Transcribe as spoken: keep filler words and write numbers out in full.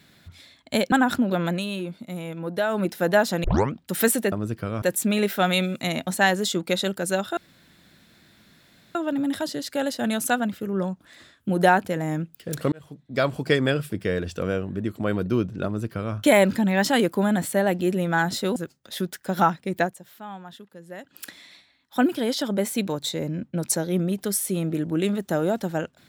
אנחנו גם, אני מודה ומתוודה שאני תופסת את עצמי לפעמים, עושה איזשהו כשל כזה או אחר, ואני מניחה שיש כאלה שאני עושה ואני אפילו לא מודעת אליהם. כן, גם חוקי מרפי כאלה, שאתה אומר בדיוק כמו עם הדוד, למה זה קרה? כן, כנראה שהיקום מנסה להגיד לי משהו, זה פשוט קרה, כי הייתה הצפה או משהו כזה. בכל מקרה, יש הרבה סיבות שנוצרים מיתוסים, בלבולים וטעויות, אבל